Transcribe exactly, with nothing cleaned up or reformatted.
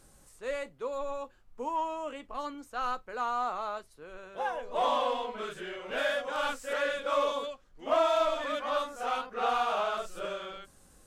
C'est dos pour y prendre sa place. On mesure les bras, c'est dos pour y prendre sa place.